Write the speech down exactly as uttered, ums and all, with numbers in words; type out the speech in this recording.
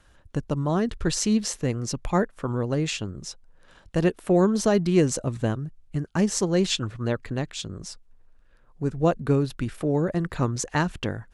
that the mind perceives things apart from relations, that it forms ideas of them in isolation from their connections, with what goes before and comes after,